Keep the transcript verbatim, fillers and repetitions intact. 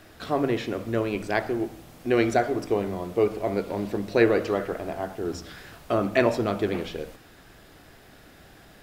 combination of knowing exactly knowing exactly what's going on, both on the on from playwright, director, and actors, um, and also not giving a shit.